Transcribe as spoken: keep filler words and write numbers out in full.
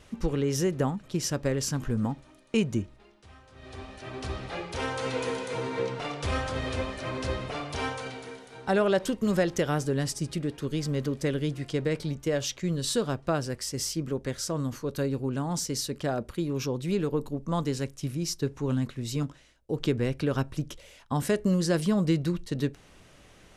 pour les aidants qui s'appellent simplement aider. Alors la toute nouvelle terrasse de l'Institut de tourisme et d'hôtellerie du Québec, l'I T H Q, ne sera pas accessible aux personnes en fauteuil roulant. C'est ce qu'a appris aujourd'hui le regroupement des activistes pour l'inclusion au Québec, leur applique. En fait, nous avions des doutes depuis